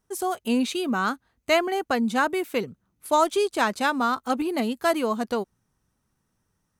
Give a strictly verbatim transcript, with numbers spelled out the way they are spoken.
ઓગણીસસો એંશીમાં તેમણે પંજાબી ફિલ્મ 'ફૌજી ચાચા'માં અભિનય કર્યો હતો.